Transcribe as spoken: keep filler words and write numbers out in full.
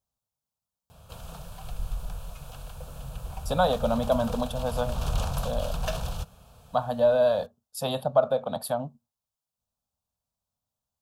Sí, no, y económicamente muchas veces, eh, más allá de, si hay esta parte de conexión,